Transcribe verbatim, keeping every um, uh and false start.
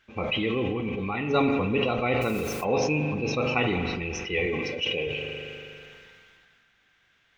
Papiere wurden gemeinsam von Mitarbeitern des Außen- und des Verteidigungsministeriums erstellt.